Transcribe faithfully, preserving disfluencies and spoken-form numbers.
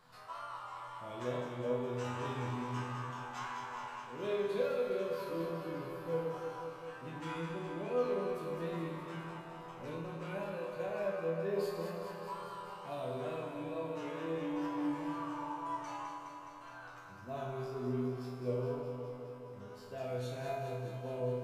As long as the roots flow, the stars shine.